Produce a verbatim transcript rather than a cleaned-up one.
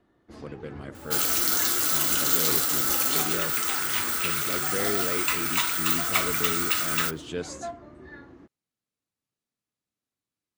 Would have been my first song that really through this video. It was like very late eighty-two probably, and it was just